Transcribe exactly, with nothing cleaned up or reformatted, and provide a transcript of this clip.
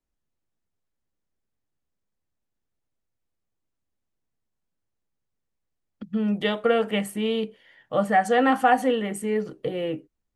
Ujú, yo creo que sí, o sea, suena fácil decir, eh,